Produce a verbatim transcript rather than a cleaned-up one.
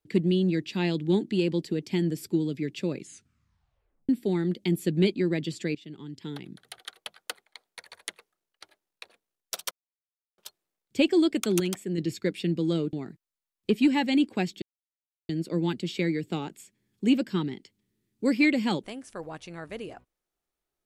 could mean your child won't be able to attend the school of your choice. Be informed and submit your registration on time. Take a look at the links in the description below for more. If you have any questions or want to share your thoughts, leave a comment. We're here to help. Thanks for watching our video.